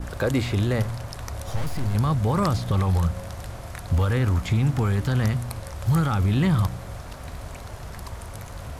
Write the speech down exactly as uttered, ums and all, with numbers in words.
ताका दिशिल्लें हो सिनेमा बरो आसतलो म्हूण. बरे रुचीन पळयतलें म्हूण राविल्लें हांव.